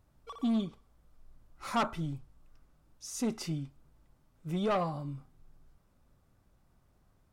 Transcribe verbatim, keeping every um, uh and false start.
E. Happy. City. The arm.